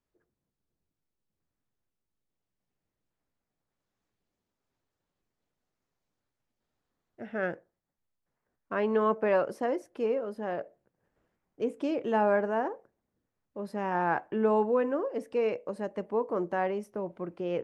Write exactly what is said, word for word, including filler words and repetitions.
Ajá. Ay, no, pero ¿sabes qué? O sea, es que la verdad, o sea, lo bueno es que, o sea, te puedo contar esto porque